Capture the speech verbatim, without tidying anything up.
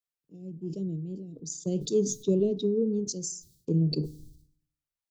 Ay, dígame, Mela, ¿usted aquí es- yo la ayudo mientras en lo que